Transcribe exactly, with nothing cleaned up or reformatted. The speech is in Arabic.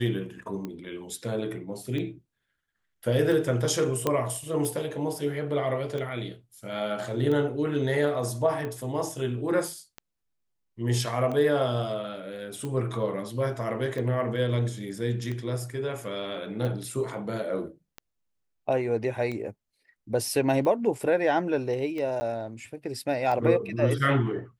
للكم- للمستهلك المصري، فقدرت تنتشر بسرعة، خصوصا المستهلك المصري بيحب العربيات العالية. فخلينا نقول إن هي أصبحت في مصر الأورس مش عربية آه، سوبر كار، أصبحت عربية كأنها عربية لاكجري زي الجي كلاس كده، فالسوق حبها قوي. ايوه دي حقيقة. بس ما هي برضو فراري عاملة اللي هي مش فاكر اسمها ايه، عربية كده اس. دوسانجو.